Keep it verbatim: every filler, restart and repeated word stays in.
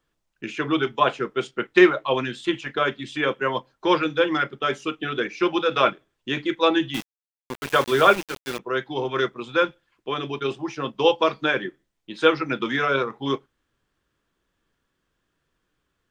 І щоб люди бачили перспективи, а вони всі чекають і всі, я прямо кожен день мене питають сотні людей, що буде далі, які плани дій. Хоча б легальна частина, про яку говорив президент, повинна бути озвучена до партнерів. І це вже недовіра, я рахую,